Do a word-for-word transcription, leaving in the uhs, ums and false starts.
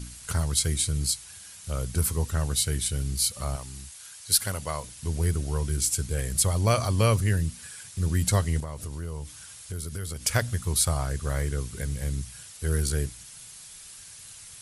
conversations, uh, difficult conversations, um, just kind of about the way the world is today. And so I love I love hearing, you know, Reed talking about the real. There's a there's a technical side, right? Of and and there is a